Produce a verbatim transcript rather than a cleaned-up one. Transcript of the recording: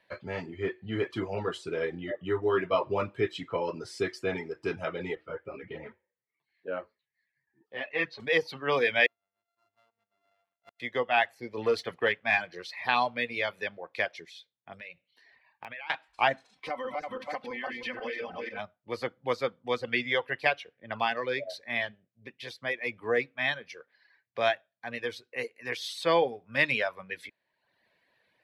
man, you hit you hit two homers today, and you're you're worried about one pitch you called in the sixth inning that didn't have any effect on the game. Yeah, it's it's really amazing. If you go back through the list of great managers, how many of them were catchers? I mean, I mean, I I covered, I covered a couple of years. Jim Williams, you know, was a was a was a mediocre catcher in the minor leagues, and just made a great manager. But I mean, there's there's so many of them. If you